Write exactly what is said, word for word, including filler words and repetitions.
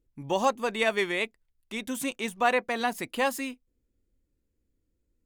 ਬਹੁਤ ਵਧੀਆ ਵਿਵੇਕ! ਕੀ ਤੁਸੀਂ ਇਸ ਬਾਰੇ ਪਹਿਲਾਂ ਸਿੱਖਿਆ ਸੀ?